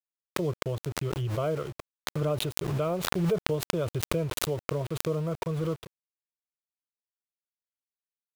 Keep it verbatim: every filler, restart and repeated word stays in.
put posjetio i Bayreuth, vraća se u Dansku gdje postaje asistent svog profesora na konzervatoriju.